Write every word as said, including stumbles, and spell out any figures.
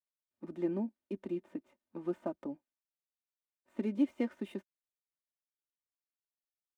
в длину и тридцать в высоту. Среди всех существ